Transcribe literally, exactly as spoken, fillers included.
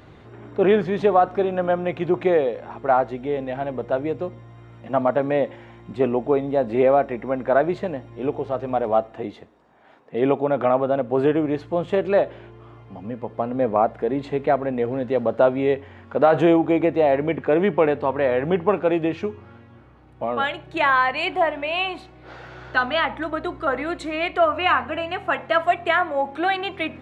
તો રીલ્સ વિશે વાત કરીને મેં એમને કીધું કે આપણે આ જગ્યાએ નેહાને બતાવીએ. તો એના માટે મેં જે લોકો અહીંયા જે એવા ટ્રીટમેન્ટ કરાવી છે ને એ લોકો સાથે મારે વાત થઈ છે. એ લોકોને ઘણા બધાને પોઝિટિવ રિસ્પોન્સ છે. એટલે મમ્મી પપ્પાને મેં વાત કરી છે કે આપણે નેહુને ત્યાં બતાવીએ. કદાચ જો એવું કહે કે ત્યાં એડમિટ કરવી પડે તો આપણે એડમિટ પણ કરી દઈશું. પણ ક્યારે ધર્મેશ, તમે આટલું બધું કર્યું છે તો હવે આગળ એને ફટાફટ ત્યાં મોકલો, એની ટ્રીટમેન્ટ